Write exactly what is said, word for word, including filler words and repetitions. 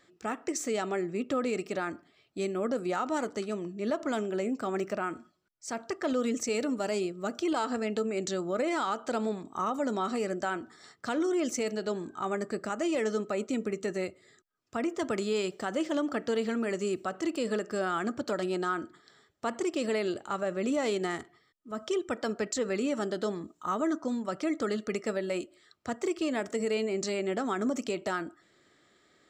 Practice செய்யாமல் வீட்டோடு இருக்கிறான். என்னோடு வியாபாரத்தையும் நிலப்புலன்களையும் கவனிக்கிறான். சட்டக்கல்லூரியில் சேரும் வரை வக்கீல் ஆக வேண்டும் என்று ஒரே ஆத்திரமும் ஆவலுமாக இருந்தான். கல்லூரியில் சேர்ந்ததும் அவனுக்கு கதை எழுதும் பைத்தியம் பிடித்தது. படித்தபடியே கதைகளும் கட்டுரைகளும் எழுதி பத்திரிகைகளுக்கு அனுப்ப தொடங்கினான். பத்திரிகைகளில் அவ வெளியாயின. வக்கீல் பட்டம் பெற்று வெளியே வந்ததும் அவனுக்கும் வக்கீல் தொழில் பிடிக்கவில்லை. பத்திரிகை நடத்துகிறேன் என்று என்னிடம் அனுமதி கேட்டான்.